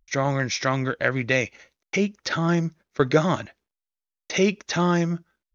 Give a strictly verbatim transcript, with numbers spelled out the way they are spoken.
stronger and stronger every day. Take time for God. Take time